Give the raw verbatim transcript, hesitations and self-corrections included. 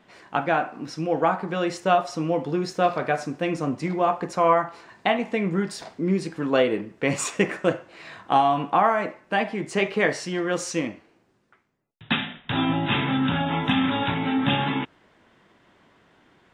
I've got some more rockabilly stuff, some more blues stuff. I got some things on doo-wop guitar. Anything roots music related, basically. Um, Alright, thank you. Take care. See you real soon.